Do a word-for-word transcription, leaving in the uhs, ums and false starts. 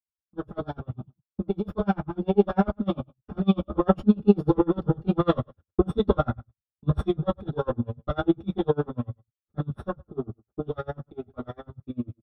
کیونکہ جس طرح میری دعوت میں ہمیں روشنی کی ضرورت ہوتی ہے اسی طرح مصیبت کے دور میں تاریکی کے دور میں ہم سب کو خدا کے کلام کی